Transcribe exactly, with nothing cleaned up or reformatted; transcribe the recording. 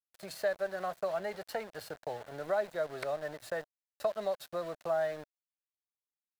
fifty-seven, and I thought, I need a team to support. And the radio was on, and it said Tottenham Hotspur were playing